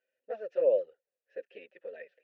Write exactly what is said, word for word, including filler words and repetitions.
"Not at all," said Katy, politely.